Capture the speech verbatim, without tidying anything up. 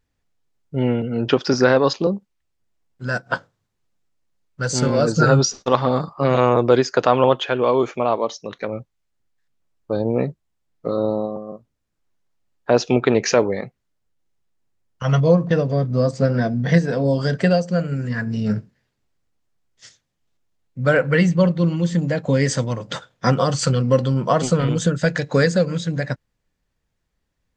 مم. شفت الذهاب اصلا؟ لا، بس هو مم. الذهاب اصلا. الصراحه، آه باريس كانت عامله ماتش حلو قوي في ملعب ارسنال كمان. فاهمني؟ ف- حاسس ممكن يكسبوا يعني. انا بقول كده برضو اصلا، بحيث وغير كده اصلا يعني. بار- باريس برضو الموسم ده كويسه برضو عن ارسنال، برضو ارسنال مم. الموسم اللي فات كانت كويسه، والموسم ده كانت.